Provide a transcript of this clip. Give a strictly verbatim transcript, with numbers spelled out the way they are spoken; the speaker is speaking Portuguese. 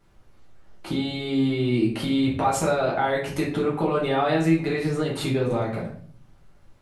que, que passa a arquitetura colonial e as igrejas antigas lá, cara.